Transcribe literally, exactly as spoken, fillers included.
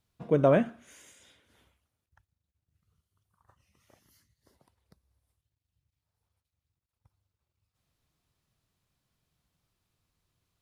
Cuéntame.